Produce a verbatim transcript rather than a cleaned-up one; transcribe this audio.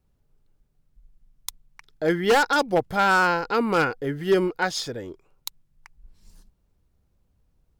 Awia abɔ paa ama ewiem ahyerɛn.